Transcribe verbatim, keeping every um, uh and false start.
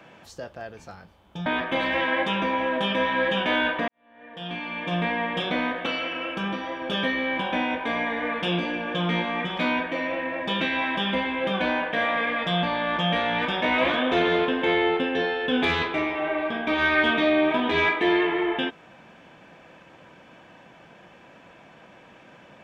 step at a time.